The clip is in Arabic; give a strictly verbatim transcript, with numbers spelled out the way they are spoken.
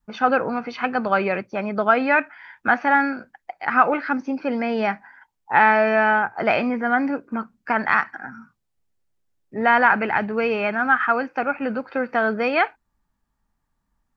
مش هقدر اقول مفيش حاجة اتغيرت، يعني اتغير مثلا، هقول خمسين في المية. آه لان زمان ما كان أ- لا لا بالادوية، يعني انا حاولت اروح لدكتور تغذية.